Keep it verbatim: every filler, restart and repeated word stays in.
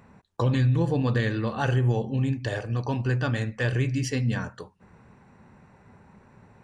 Con il nuovo modello arrivò un interno completamente ridisegnato.